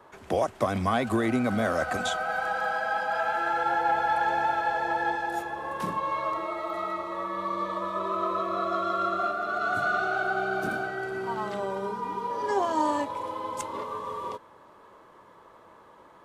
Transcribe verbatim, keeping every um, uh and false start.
Bought by migrating Americans.